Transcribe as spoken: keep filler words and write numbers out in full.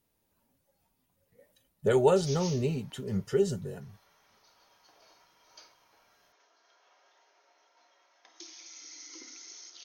There was no need to imprison them.